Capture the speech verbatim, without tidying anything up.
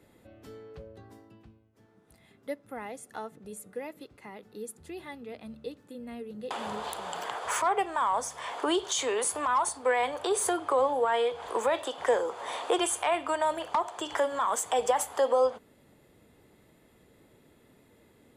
The price of this graphic card is three hundred eighty-nine ringgit Indonesia. For the mouse, we choose mouse brand ISO Gold Wired Vertical. It is ergonomic optical mouse adjustable.